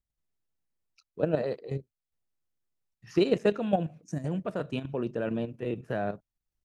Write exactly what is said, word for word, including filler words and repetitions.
Bueno, eh eh, sí, ese es como, o sea, es un pasatiempo literalmente, o sea,